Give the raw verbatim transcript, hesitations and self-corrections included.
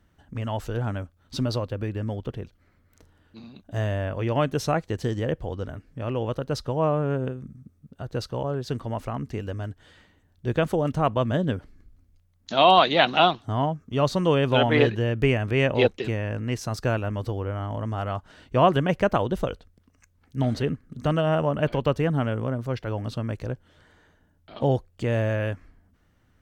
min A fyra här nu. Som jag sa att jag byggde en motor till. Mm. Eh, och jag har inte sagt det tidigare i podden än. Jag har lovat att jag ska, att jag ska liksom komma fram till det. Men du kan få en tab av mig nu. Ja, gärna. Ja, jag som då är van vid B M W och eh, Nissan Skyline-motorerna och de här. Jag har aldrig meckat Audi förut. Någonsin. Utan det här var en ett åtta T här nu. Det var den första gången som jag meckade. Ja. Och eh,